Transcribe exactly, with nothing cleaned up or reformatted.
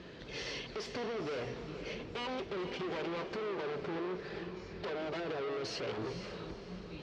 Estava bé. Ell el cridaria punt per punt tombara un ocell.